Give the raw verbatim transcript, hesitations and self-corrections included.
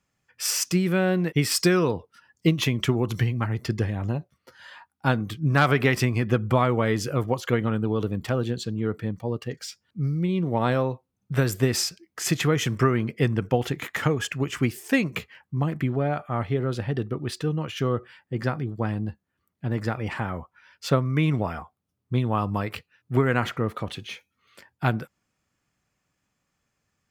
Stephen is still inching towards being married to Diana and navigating the byways of what's going on in the world of intelligence and European politics. Meanwhile, there's this situation brewing in the Baltic coast, which we think might be where our heroes are headed, but we're still not sure exactly when and exactly how. So meanwhile, meanwhile, Mike, we're in Ashgrove Cottage. And